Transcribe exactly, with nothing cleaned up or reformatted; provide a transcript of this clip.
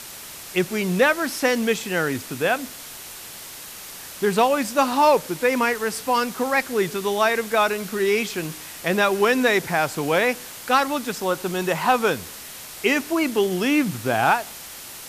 if we never send missionaries to them, there's always the hope that they might respond correctly to the light of God in creation, and that when they pass away, God will just let them into heaven. If we believed that,